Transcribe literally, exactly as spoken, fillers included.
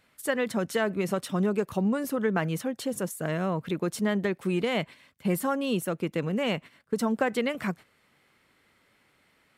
확산을 저지하기 위해서 저녁에 검문소를 많이 설치했었어요. 그리고 지난달 구 일에 대선이 있었기 때문에 그 전까지는 각